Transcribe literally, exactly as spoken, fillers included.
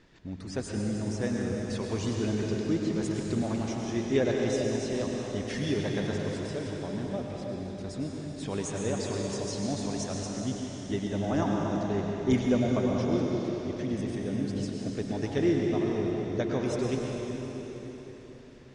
Bon, tout ça, c'est une mise en scène sur le registre de la méthode Coué qui ne va strictement rien changer et à la crise financière et puis euh, la catastrophe sociale, je n'en parle même pas, parce que de toute façon, sur les salaires, sur les licenciements, sur les services publics, il n'y a évidemment rien, on ne montrait évidemment pas grand-chose, et puis les effets d'annonce qui sont complètement décalés, on parlait d'accords historiques